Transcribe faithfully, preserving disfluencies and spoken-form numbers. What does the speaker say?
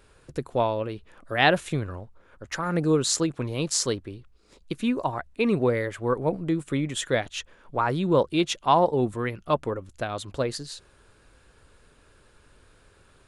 the quality, or at a funeral, or trying to go to sleep when you ain't sleepy, if you are anywheres where it won't do for you to scratch, why you will itch all over in upward of a thousand places.